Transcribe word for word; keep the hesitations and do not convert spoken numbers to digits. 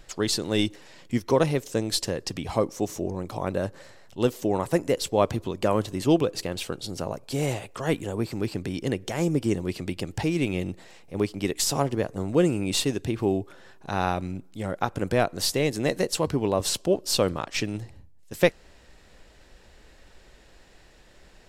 recently, you've got to have things to, to be hopeful for and kind of live for, and I think that's why people are going to these All Blacks games, for instance. They're like, yeah, great, you know, we can we can be in a game again, and we can be competing, and, and we can get excited about them winning, and you see the people, um, you know, up and about in the stands, and that that's why people love sports so much. And the fact